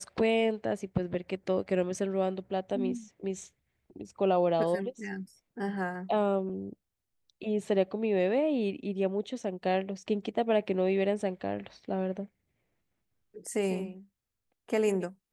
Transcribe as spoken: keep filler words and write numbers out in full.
cuentas y pues ver que todo, que no me estén robando plata Mm. mis, mis, mis Los colaboradores. empleados. Ajá. Am, y estaría con mi bebé y iría mucho a San Carlos. ¿Quién quita para que no viviera en San Carlos, la verdad? Sí, qué lindo.